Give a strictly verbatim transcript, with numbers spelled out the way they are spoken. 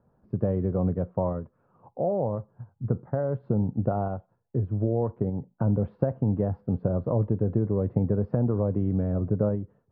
today they're going to get fired. Or the person that is working and they're second guess themselves. Oh, did I do the right thing? Did I send the right email? Did I